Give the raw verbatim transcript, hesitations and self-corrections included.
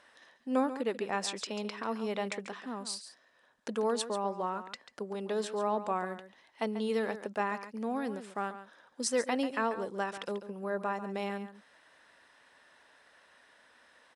Nor could it be ascertained how he had entered the house. The doors were all locked, the windows were all barred, and neither at the back nor in the front was there any outlet left open whereby the man